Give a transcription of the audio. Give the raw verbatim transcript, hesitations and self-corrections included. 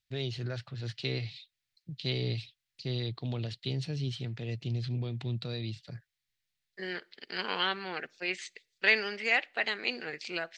me dices las cosas que, que, que como las piensas y siempre tienes un buen punto de vista. No, no, amor, pues renunciar para mí no es la